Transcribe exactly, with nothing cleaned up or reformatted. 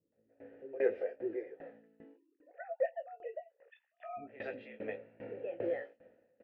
We're family. He's achievement. Yeah.